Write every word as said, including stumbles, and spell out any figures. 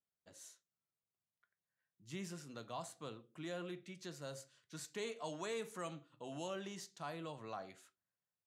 Yes. Jesus in the gospel clearly teaches us to stay away from a worldly style of life